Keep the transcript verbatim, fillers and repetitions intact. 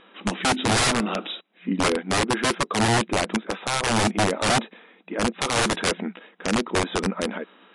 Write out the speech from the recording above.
noch viel zu lernen hat. Viele Nebelhöfe kommen mit Leitungserfahrung in ihr Amt, die einen Pfarrer betreffen, keine größeren Einheiten.